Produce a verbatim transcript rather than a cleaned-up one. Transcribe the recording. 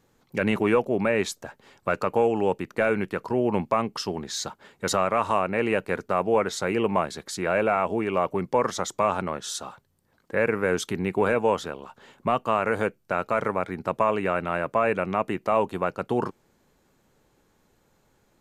Ja niin kuin joku meistä, vaikka kouluopit käynyt ja kruunun panksuunissa ja saa rahaa neljä kertaa vuodessa ilmaiseksi ja elää huilaa kuin porsas pahnoissaan. Terveyskin niin kuin hevosella, makaa röhöttää karvarinta paljainaa ja paidan napit auki vaikka tur...